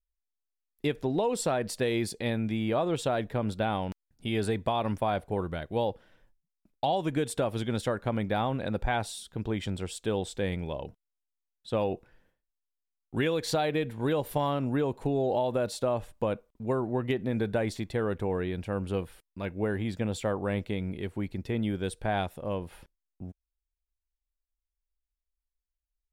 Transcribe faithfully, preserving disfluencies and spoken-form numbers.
if the low side stays and the other side comes down, he is a bottom five quarterback. Well, all the good stuff is going to start coming down, and the pass completions are still staying low. So, real excited, real fun, real cool, all that stuff, but we're we're getting into dicey territory in terms of like where he's going to start ranking if we continue this path of